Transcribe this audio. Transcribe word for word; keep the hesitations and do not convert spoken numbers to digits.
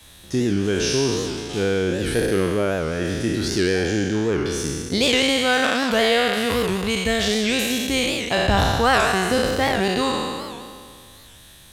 des nouvelles choses, euh, du fait que l'on va éviter tout ce qui est réagir d'eau et aussi. Les bénévoles ont d'ailleurs dû redoubler d'ingéniosité, parfois des obstacles d'eau.